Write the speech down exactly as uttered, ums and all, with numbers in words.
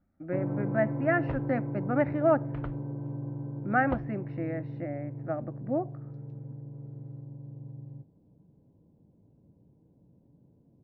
בעשייה השוטפת, במחירות, מה הם עושים כשיש צוואר בקבוק?